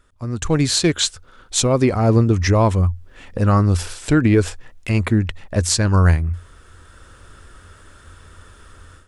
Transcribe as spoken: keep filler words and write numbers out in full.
On the twenty-sixth, saw the island of Java, and on the thirtieth anchored at Samarang.